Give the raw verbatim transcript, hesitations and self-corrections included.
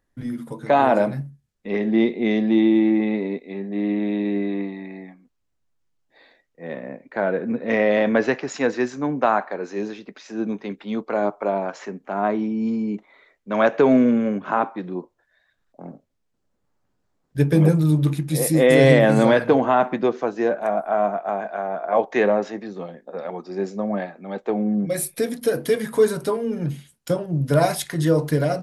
livro, qualquer coisa, Cara, né? ele, ele, ele, é, cara, é, mas é que assim, às vezes não dá, cara. Às vezes a gente precisa de um tempinho para para sentar e não é tão rápido. Não é, Dependendo do, do que precisa é, é, não é revisar, tão né? rápido a fazer a, a, a- a alterar as revisões. Às vezes não é, não é tão. Mas teve, ta- teve coisa tão, tão drástica de alterar